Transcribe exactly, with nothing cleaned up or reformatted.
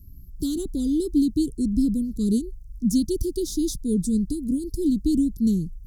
তারা পল্লব লিপির উদ্ভাবন করেন, যেটি থেকে শেষ পর্যন্ত গ্রন্থলিপি রূপ নেয়।